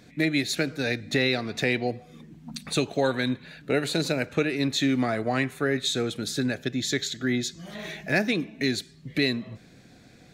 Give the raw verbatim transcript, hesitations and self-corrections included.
maybe spent the day on the table. So Corvin, but ever since then I put it into my wine fridge, so it's been sitting at fifty-six degrees, and that thing has been